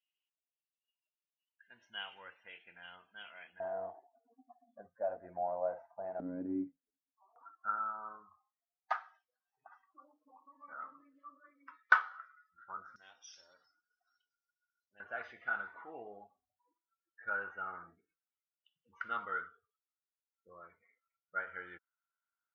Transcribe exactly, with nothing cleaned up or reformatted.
It's not worth taking out. Not right now. It's got to be more or less clean already. Um, so, one snapshot. And it's actually kind of cool because um, it's numbered. So like right here, you